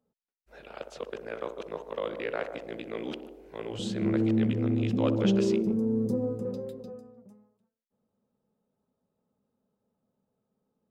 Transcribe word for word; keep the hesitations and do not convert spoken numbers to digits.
Rāds opet nevraugot no korolja, jer ārkīt nebija no lūt, on uzsim, un ārkīt nebija no nīsto atvašta sīm.